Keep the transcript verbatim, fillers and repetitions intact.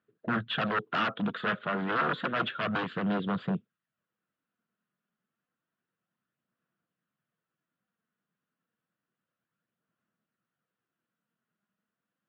curte anotar tudo que você vai fazer ou você vai de cabeça mesmo assim?